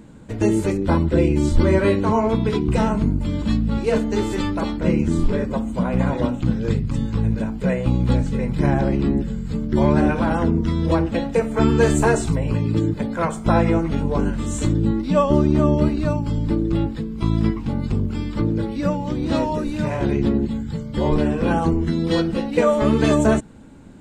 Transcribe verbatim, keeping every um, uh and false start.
This is the place where it all began. Yes, this is the place where the fire was lit and the flame has been carried all around. What a difference this has made across the universe. Yo, yo, yo. Yo, yo, yo. Carried all around. What a difference this has